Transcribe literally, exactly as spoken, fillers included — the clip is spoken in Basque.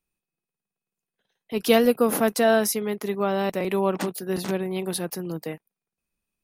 Ekialdeko fatxada simetrikoa da eta hiru gorputz desberdinek osatzen dute.